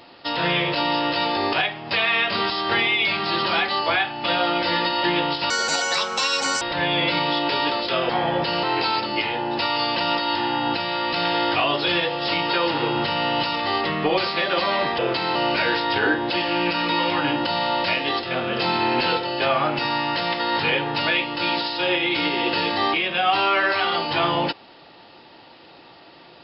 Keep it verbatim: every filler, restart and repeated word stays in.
Boys head on, there's church in the morning, and it's coming up dawn. They'll make me say it again, or I'm gone.